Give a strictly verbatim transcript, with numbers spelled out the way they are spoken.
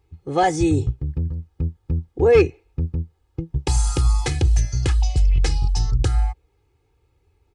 Vas-y. Oui.